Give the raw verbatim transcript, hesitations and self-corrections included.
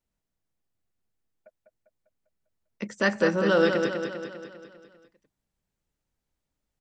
Exacto, esa es la duda que tengo.